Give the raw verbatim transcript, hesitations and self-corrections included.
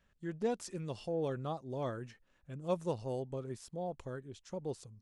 Your debts in the whole are not large, and of the whole but a small part is troublesome.